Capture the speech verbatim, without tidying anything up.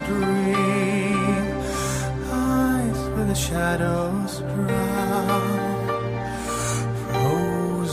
dream, eyes where the shadows drown.